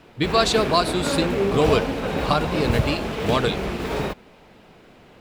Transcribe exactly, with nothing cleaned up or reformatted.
Bipasha boss Singh Grover భారతీయ నటి, model.